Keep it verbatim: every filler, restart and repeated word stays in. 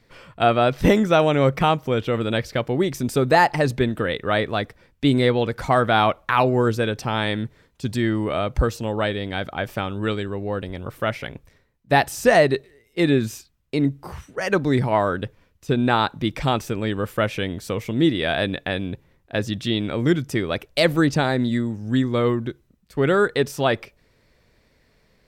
of uh, things I want to accomplish over the next couple of weeks. And so that has been great, right? Like being able to carve out hours at a time to do uh, personal writing, I've, I've found really rewarding and refreshing. That said, it is incredibly hard to not be constantly refreshing social media. And, and as Eugene alluded to, like every time you reload Twitter, it's like